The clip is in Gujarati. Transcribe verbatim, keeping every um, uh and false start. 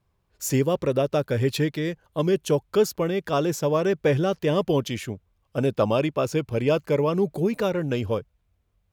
સેવા પ્રદાતા કહે છે કે, અમે ચોક્કસપણે કાલે સવારે પહેલાં ત્યાં પહોંચીશું અને તમારી પાસે ફરિયાદ કરવાનું કોઈ કારણ નહીં હોય.